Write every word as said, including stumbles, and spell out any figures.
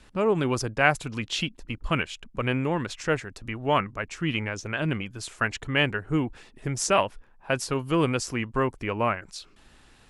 Not only was a dastardly cheat to be punished, but an enormous treasure to be won by treating as an enemy this French commander who, himself, had so villainously broke the alliance.